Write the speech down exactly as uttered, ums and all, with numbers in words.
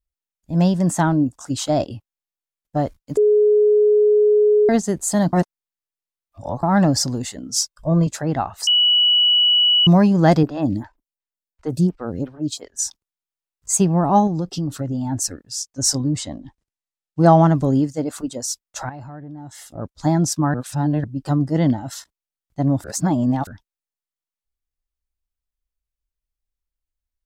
It may even sound cliche, but it's or is it cynical? There are no solutions, only trade-offs. The more you let it in, the deeper it reaches. See, we're all looking for the answers, the solution. We all want to believe that if we just try hard enough, or plan smart, or fun, or become good enough, then we'll first night now.